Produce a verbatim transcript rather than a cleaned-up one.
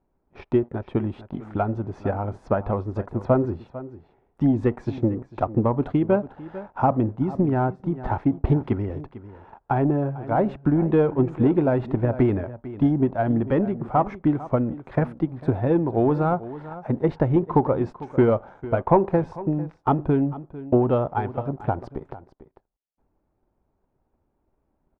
steht natürlich die Pflanze des Jahres zweitausendsechsundzwanzig. Die sächsischen Gartenbaubetriebe haben in diesem Jahr die Taffy Pink gewählt. Eine reich blühende und pflegeleichte Verbene, die mit einem lebendigen Farbspiel von kräftig zu hellem Rosa ein echter Hingucker ist für Balkonkästen, Ampeln oder einfach im Pflanzbeet.